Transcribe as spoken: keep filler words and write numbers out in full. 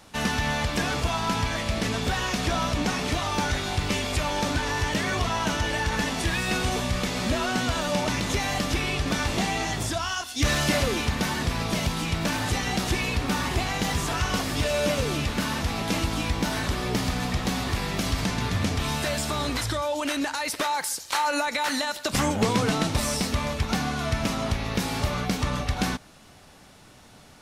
In the icebox, all I got left the fruit roll-ups.